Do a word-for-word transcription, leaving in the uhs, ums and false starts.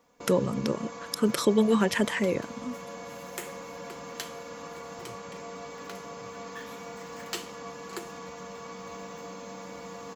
多伦多了，和和温哥华差太远了。